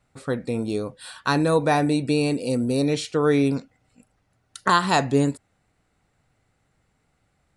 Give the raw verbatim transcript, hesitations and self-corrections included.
different than you. I know by me being in ministry, I have been